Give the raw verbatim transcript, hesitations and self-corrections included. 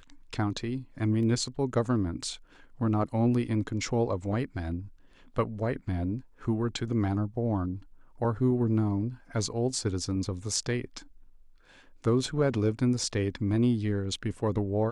county, and municipal governments were not only in control of white men, but white men who were to the manor born, or who were known as old citizens of the state. Those who had lived in the state many years before the War